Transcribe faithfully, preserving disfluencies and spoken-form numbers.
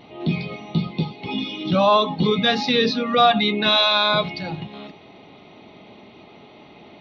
Dog good that says running after.